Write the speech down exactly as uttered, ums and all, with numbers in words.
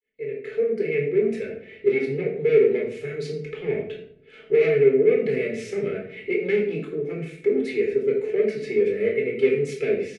In a cold day in winter, it is not more than one thousandth part, while in a warm day in summer, it may equal one fortieth of the quantity of air in a given space.